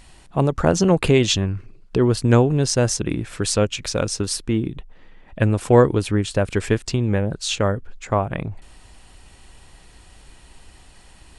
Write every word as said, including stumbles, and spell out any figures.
On the present occasion, there was no necessity for such excessive speed, and the fort was reached after fifteen minutes sharp trotting.